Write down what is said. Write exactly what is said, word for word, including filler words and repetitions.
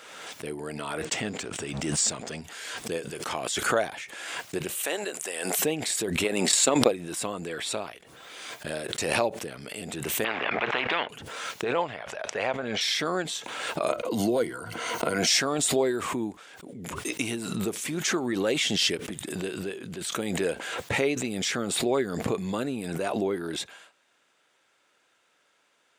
They were not attentive. They did something that, that caused a crash. The defendant then thinks they're getting somebody that's on their side uh, to help them and to defend them, but they don't. They don't have that. They have an insurance uh, lawyer, an insurance lawyer who is the future relationship that's going to pay the insurance lawyer and put money into that lawyer's